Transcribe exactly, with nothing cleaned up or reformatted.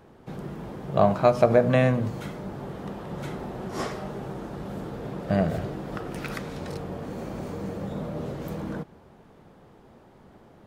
ลองเข้าสักเว็บนึงอ่า